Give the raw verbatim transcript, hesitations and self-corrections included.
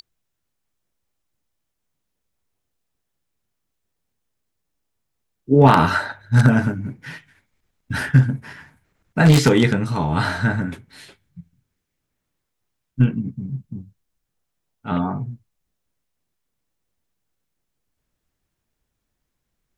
哇，那你手艺很好啊。嗯嗯嗯嗯啊